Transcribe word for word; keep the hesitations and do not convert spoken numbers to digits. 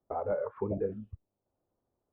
Radar erfunden.